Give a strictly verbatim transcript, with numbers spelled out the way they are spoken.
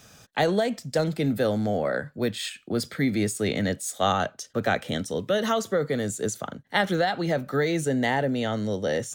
I liked Duncanville more, which was previously in its slot, but got canceled. But Housebroken is, is fun. After that, we have Grey's Anatomy on the list.